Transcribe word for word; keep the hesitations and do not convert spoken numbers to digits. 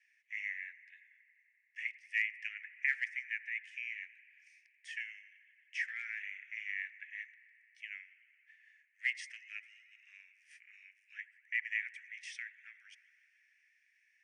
and they, they've done everything that they can to try and, and you know, reach the level of, of like, maybe they have to reach certain numbers.